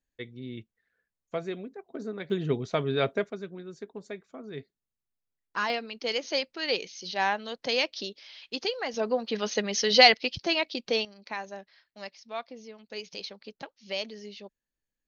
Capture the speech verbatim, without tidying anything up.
Consegue fazer muita coisa naquele jogo, sabe? Até fazer comida você consegue fazer. Ah, eu me interessei por esse, já anotei aqui. E tem mais algum que você me sugere? Porque que tem aqui, tem em casa um Xbox e um PlayStation que estão velhos e jogo.